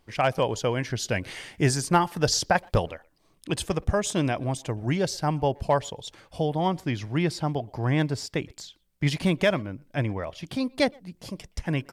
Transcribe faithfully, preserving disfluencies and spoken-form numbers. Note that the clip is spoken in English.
which I thought was so interesting, is it's not for the spec builder. It's for the person that wants to reassemble parcels, hold on to these reassembled grand estates, because you can't get them in anywhere else. You can't get you can't get ten acres